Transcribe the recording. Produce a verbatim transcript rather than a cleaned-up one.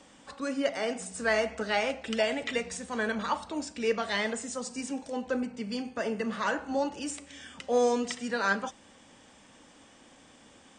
Ich tue hier eins, zwei, drei kleine Kleckse von einem Haftungskleber rein. Das ist aus diesem Grund, damit die Wimper in dem Halbmond ist und die dann einfach